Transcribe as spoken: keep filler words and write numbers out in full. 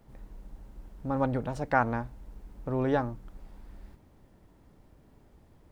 มันวันหยุดราชการนะรู้หรือยัง